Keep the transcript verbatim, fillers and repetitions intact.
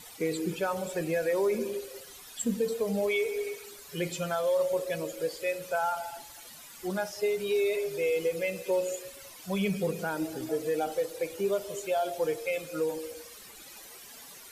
que escuchamos el día de hoy es un texto muy leccionador porque nos presenta una serie de elementos muy importantes. Desde la perspectiva social, por ejemplo,